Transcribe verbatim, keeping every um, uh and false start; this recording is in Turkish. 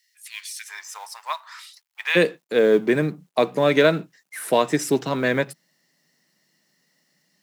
film stüdyosu olsun falan. Bir de e, benim aklıma gelen Fatih Sultan Mehmet